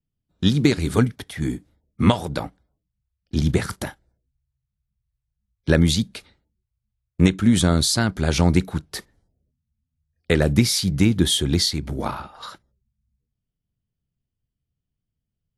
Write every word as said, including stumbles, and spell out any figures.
libéré voluptueux, mordant, libertin. La musique n'est plus un simple agent d'écoute. Elle a décidé de se laisser boire.